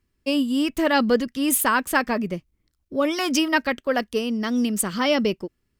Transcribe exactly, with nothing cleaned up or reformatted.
ಈ ಥರ ಬದುಕಿ ಸಾಕ್ಸಾಕಾಗಿದೆ. ಒಳ್ಳೆ ಜೀವ್ನ ಕಟ್ಕೊಳಕ್ಕೆ ನಂಗ್ ನಿಮ್ ಸಹಾಯ ಬೇಕು.